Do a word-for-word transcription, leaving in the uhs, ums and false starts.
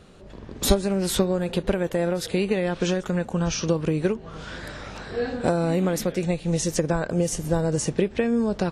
S obzirom da su ovo neke prve te evropske igre, ja priželjkujem neku našu dobru igru. E, imali smo tih nekih mjesec dana, mjesec dana da se pripremimo, tako